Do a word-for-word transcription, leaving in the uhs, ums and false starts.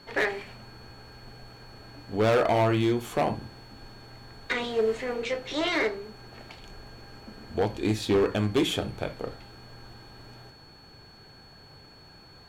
Where are you from? I am from Japan. What is your ambition, Pepper?